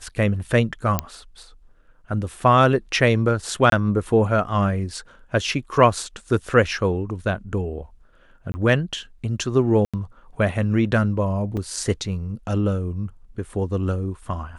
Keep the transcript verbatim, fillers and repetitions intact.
came in faint gasps, and the firelit chamber swam before her eyes as she crossed the threshold of that door, and went into the room where Henry Dunbar was sitting alone before the low fire.